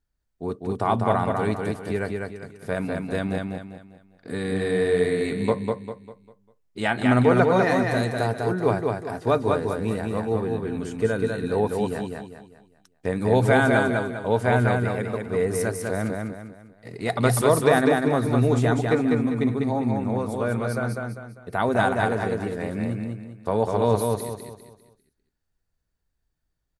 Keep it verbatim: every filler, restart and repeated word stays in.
وت- وتعبر عن طريقة تفكيرك، فاهم، قدامه. إيه، ب- ب- يعني ما انا بقول لك اهو، يعني انت انت هتقول له، هت- هتواجهه يا زميلي، هتواجهه بال- بالمشكله اللي اللي هو فيها. فاهم، هو فعلا لو هو فعلا لو بيحبك بيعزك، فاهم. يعني بس برضه يعني ممكن ما اظلموش، يعني ممكن ممكن يكون هو من هو صغير مثلا اتعود على حاجه زي دي، فاهمني، فهو خلاص